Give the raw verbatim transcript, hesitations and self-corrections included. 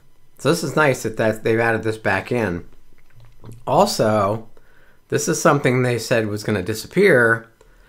So this is nice that, that they've added this back in. Also, this is something they said was going to disappear,